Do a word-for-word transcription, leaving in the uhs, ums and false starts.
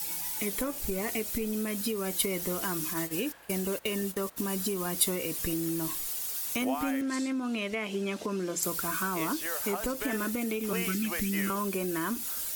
Ethiopia e piny ma ji wacho e dho Amharic kendo en dhok ma ji wacho e pinyno. En piny mane mong'ere ahinya kuom loso kahawa. Ethiopia ma bende iluongo ni piny maonge nam